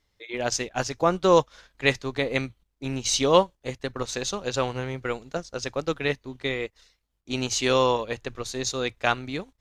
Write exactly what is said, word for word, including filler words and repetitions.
Ir ¿Hace, hace cuánto crees tú que em- inició este proceso? Esa es una de mis preguntas. ¿Hace cuánto crees tú que inició este proceso de cambio?